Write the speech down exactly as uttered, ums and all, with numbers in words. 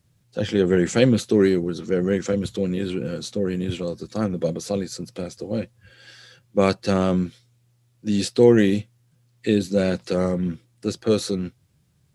It's actually a very famous story. It was a very, very famous story in Israel, uh, story in Israel at the time. The Baba Sali since passed away. But um, the story is that um, this person